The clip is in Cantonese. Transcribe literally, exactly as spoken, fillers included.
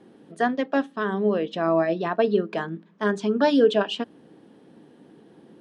真的不返回座位也不要緊，但請不要作出